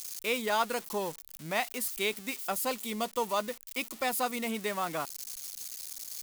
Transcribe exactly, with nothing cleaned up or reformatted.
ਇਹ ਯਾਦ ਰੱਖੋ, ਮੈਂ ਇਸ ਕੇਕ ਦੀ ਅਸਲ ਕੀਮਤ ਤੋਂ ਵੱਧ ਇੱਕ ਪੈਸਾ ਵੀ ਨਹੀਂ ਦੇਵਾਂਗਾ!